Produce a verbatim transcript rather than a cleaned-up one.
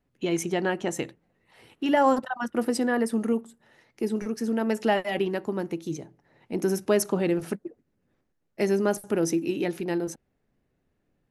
Y ahí sí ya nada que hacer. Y la otra más profesional es un Rux, que es un Rux, es una mezcla de harina con mantequilla. Entonces puedes coger en frío. Eso es más pro, sí, y, y al final no